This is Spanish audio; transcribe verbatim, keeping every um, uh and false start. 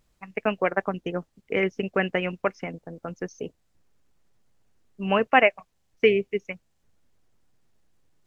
gente concuerda contigo, el cincuenta y uno por ciento. Entonces sí, muy parejo. Sí, sí, sí.